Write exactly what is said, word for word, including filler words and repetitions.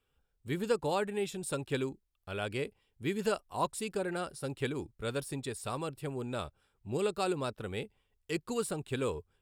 వివిధ కోఆర్డినేషన్ సంఖ్యలు, అలాగే వివిధ ఆక్సీకరణ సంఖ్యలు ప్రదర్శించే సామర్థ్యం ఉన్న మూలకాలు మాత్రమే ఎక్కువ సంఖ్యలో